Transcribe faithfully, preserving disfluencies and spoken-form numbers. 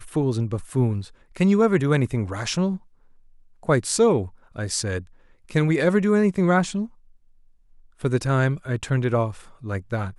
Fools and buffoons, can you ever do anything rational? Quite so, I said. Can we ever do anything rational? For the time, I turned it off like that.